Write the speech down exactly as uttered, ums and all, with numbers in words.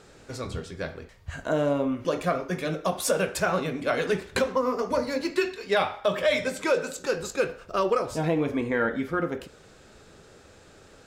That sounds Cersei, exactly. Um, like kind of like an upset Italian guy. Like, come on, what you, you did? Yeah, okay, that's good, that's good, that's good. Uh, what else? Now hang with me here. You've heard of a...